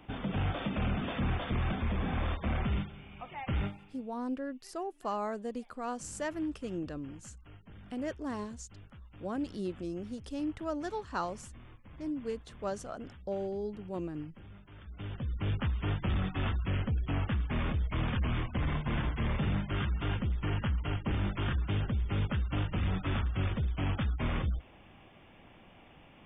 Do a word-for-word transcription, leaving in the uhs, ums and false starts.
He wandered so far that he crossed seven kingdoms, and at last, one evening he came to a little house in which was an old woman.